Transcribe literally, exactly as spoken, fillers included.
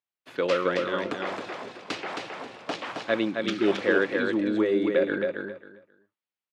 filler right now. Right now. Having Having Eagle Parrot is way better. better.